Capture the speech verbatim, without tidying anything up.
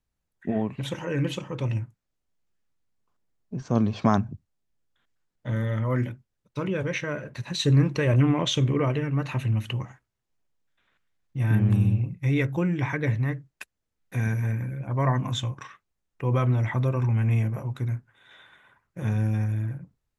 قول. نفسي اروح نفسي اروح ايطاليا. ايطالي اشمعنى؟ أه هقول لك. ايطاليا يا باشا، انت تحس ان انت يعني هم اصلا بيقولوا عليها المتحف المفتوح. يعني مم. هي كل حاجه هناك أه عباره عن اثار، اللي هو بقى من الحضاره الرومانيه بقى وكده. أه